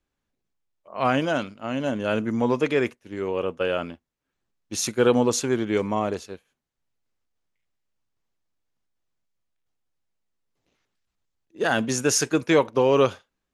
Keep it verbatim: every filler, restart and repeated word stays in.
Aynen, aynen. Yani bir mola da gerektiriyor o arada yani. Bir sigara molası veriliyor maalesef. Yani bizde sıkıntı yok, doğru.